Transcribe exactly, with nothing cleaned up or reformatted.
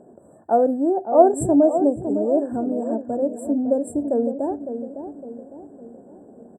और ये और समझने के लिए हम यहाँ पर एक सुंदर सी कविता